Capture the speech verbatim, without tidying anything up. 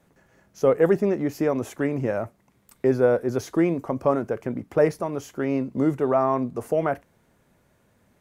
So everything that you see on the screen here is a, is a screen component that can be placed on the screen, moved around, the format.